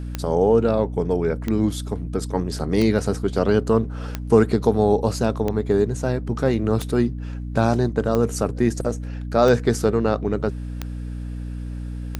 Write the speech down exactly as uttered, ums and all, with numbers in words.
ahora o cuando voy a clubs con, pues, con mis amigas a escuchar reggaetón, porque como, o sea, como me quedé en esa época y no estoy tan enterado de los artistas, cada vez que suena una, una canción